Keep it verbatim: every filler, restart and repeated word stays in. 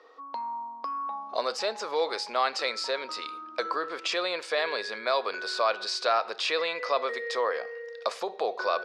On the tenth of August nineteen seventy, a group of Chilean families in Melbourne decided to start the Chilean Club of Victoria, a football club